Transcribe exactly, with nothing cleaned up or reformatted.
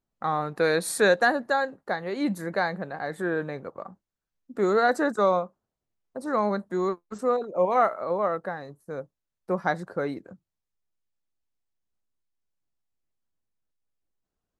嗯，对，是，但是但感觉一直干可能还是那个吧，比如说这种，那这种，比如说偶尔偶尔干一次，都还是可以的。